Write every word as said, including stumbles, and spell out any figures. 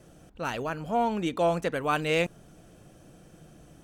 หลายวันห้องดีกองเจ็ดแปดวันเอง